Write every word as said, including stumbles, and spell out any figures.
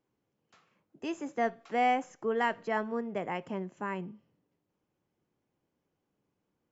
This is the best Gulab Jamun that I can find